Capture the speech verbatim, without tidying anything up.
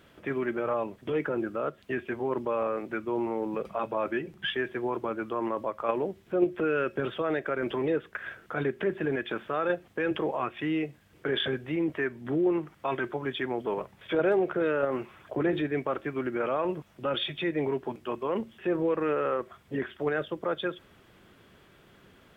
Partidul Liberal, doi candidați. Este vorba de domnul Ababi și este vorba de doamna Bacalu. Sunt persoane care întrunesc calitățile necesare pentru a fi președinte bun al Republicii Moldova. Sperăm că colegii din Partidul Liberal, dar și cei din grupul Dodon, se vor expune asupra acestui